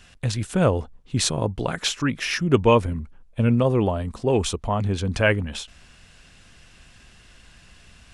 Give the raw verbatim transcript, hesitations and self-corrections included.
As he fell, he saw a black streak shoot above him and another lying close upon his antagonist.